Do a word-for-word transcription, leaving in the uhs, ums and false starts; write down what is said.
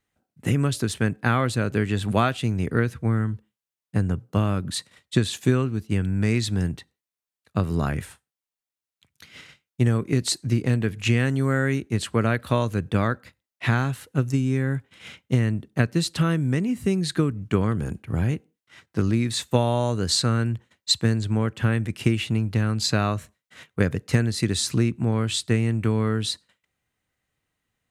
They must have spent hours out there just watching the earthworm and the bugs, just filled with the amazement of life. You know, it's the end of January. It's what I call the dark half of the year. And at this time, many things go dormant, right? The leaves fall, the sun spends more time vacationing down south. We have a tendency to sleep more, stay indoors.